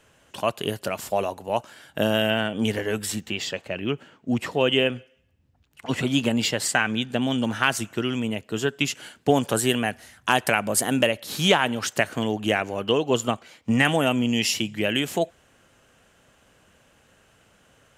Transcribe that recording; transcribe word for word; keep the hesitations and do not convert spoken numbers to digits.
illetve a falakba, mire rögzítésre kerül. Úgyhogy, úgyhogy igenis ez számít, de mondom, házi körülmények között is, pont azért, mert általában az emberek hiányos technológiával dolgoznak, nem olyan minőségű előfog,